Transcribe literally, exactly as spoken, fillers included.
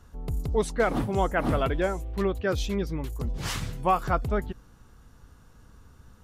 Uzcard humo kartalarga pul o'tkazishingiz mumkin va hattoki